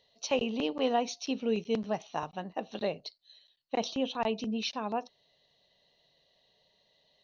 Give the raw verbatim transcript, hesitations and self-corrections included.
Y teulu welais ti flwyddyn ddiwethaf yn hyfryd, felly rhaid i ni siarad.